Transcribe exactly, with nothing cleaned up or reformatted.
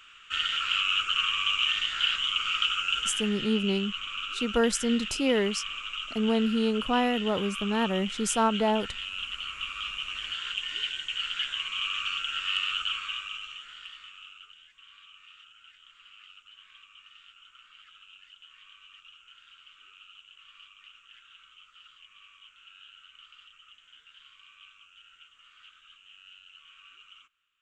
Just in the evening, she burst into tears, and when he inquired what was the matter, she sobbed out,